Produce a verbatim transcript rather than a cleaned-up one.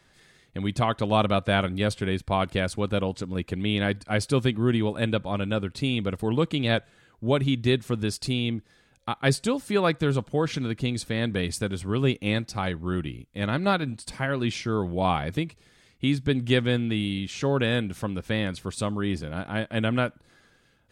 And we talked a lot about that on yesterday's podcast, what that ultimately can mean. I, I still think Rudy will end up on another team, but if we're looking at what he did for this team, I still feel like there's a portion of the Kings fan base that is really anti-Rudy, and I'm not entirely sure why. I think he's been given the short end from the fans for some reason, I, I, and I'm not